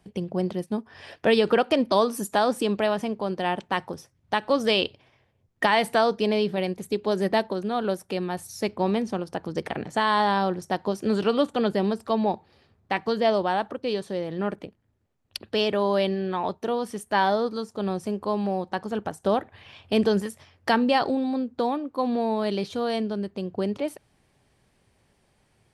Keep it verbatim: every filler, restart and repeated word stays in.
te encuentres, ¿no? Pero yo creo que en todos los estados siempre vas a encontrar tacos. Tacos de... Cada estado tiene diferentes tipos de tacos, ¿no? Los que más se comen son los tacos de carne asada o los tacos... Nosotros los conocemos como tacos de adobada porque yo soy del norte, pero en otros estados los conocen como tacos al pastor. Entonces cambia un montón como el hecho en donde te encuentres.